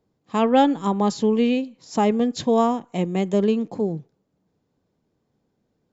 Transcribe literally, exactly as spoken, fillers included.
Harun Aminurrashid Simon Chua and Magdalene Khoo